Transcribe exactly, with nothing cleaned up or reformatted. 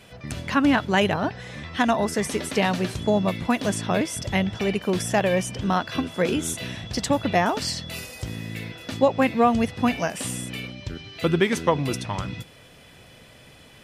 Coming up later, Hannah also sits down with former Pointless host and political satirist Mark Humphries to talk about what went wrong with Pointless. But the biggest problem was time.